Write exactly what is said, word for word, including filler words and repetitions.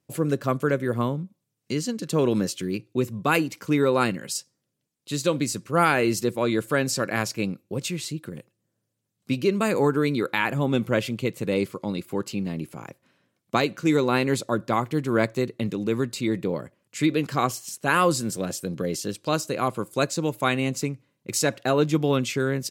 from the comfort of your home isn't a total mystery with Byte clear aligners. Just don't be surprised if all your friends start asking, what's your secret? Begin by ordering your at-home impression kit today for only fourteen ninety-five dollars. Byte clear aligners are doctor-directed and delivered to your door. Treatment costs thousands less than braces, plus they offer flexible financing, accept eligible insurance,